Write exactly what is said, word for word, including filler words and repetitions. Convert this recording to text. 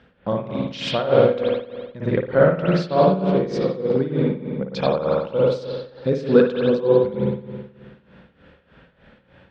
On each side, in the apparently solid face of the gleaming metallic cliffs, a slit was open.